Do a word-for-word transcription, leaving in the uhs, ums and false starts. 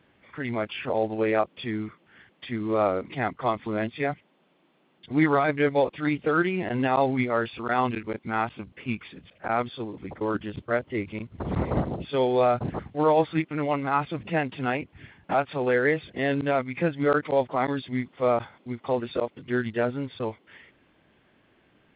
pretty much all the way up to to uh, Camp Confluencia. We arrived at about three thirty, and now we are surrounded with massive peaks. It's absolutely gorgeous, breathtaking. So uh, we're all sleeping in one massive tent tonight. That's hilarious. And uh, because we are twelve climbers, we've uh, we've called ourselves the Dirty Dozen. So